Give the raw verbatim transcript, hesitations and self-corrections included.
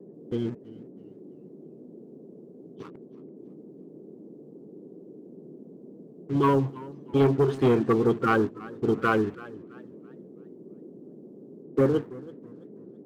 No, cien por ciento brutal, brutal. Pero